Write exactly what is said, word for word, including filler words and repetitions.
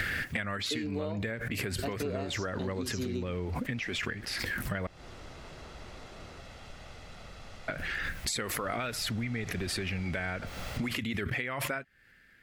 and our student loan debt, because both of those were at relatively low interest rates, right? So for us, we made the decision that we could either pay off that